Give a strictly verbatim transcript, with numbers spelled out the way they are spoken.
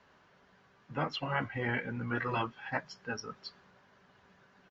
That's why I'm here in the middle of het desert.